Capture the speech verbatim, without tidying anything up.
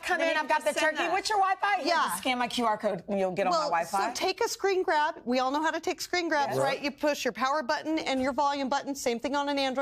come in, I've got the turkey. That. What's your Wi-Fi? Yeah. You scan my Q R code and you'll get well, on my Wi-Fi. So take a screen grab. We all know how to take screen grabs, yes. right? You push your power button and your volume button. Same thing on an Android.